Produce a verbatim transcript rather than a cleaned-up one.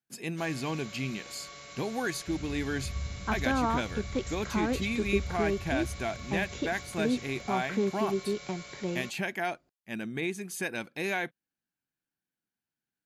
in my zone of genius. Don't worry, school believers. I got you covered. Go to tvpodcast.net backslash AI prompt and check out an amazing set of A I